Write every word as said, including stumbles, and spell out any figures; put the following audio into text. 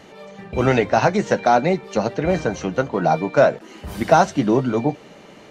उन्होंने कहा कि सरकार ने चौहत्तरवें संशोधन को लागू कर विकास की डोर लोगों